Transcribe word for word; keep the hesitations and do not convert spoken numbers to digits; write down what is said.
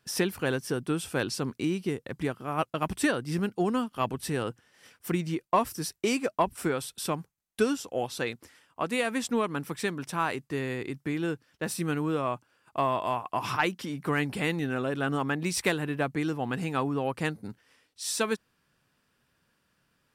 selvrelaterede dødsfald, som ikke bliver rapporteret. De er simpelthen underrapporteret, fordi de oftest ikke opføres som dødsårsag. Og det er hvis nu, at man for eksempel tager et, øh, et billede, lad os sige, man er ude og, og, og, og hike i Grand Canyon eller et eller andet, og man lige skal have det der billede, hvor man hænger ud over kanten. Så hvis